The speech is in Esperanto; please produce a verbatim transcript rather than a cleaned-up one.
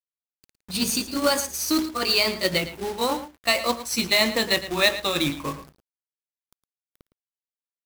Ĝi situas sudoriente de Kubo kaj okcidente de Puerto Riko.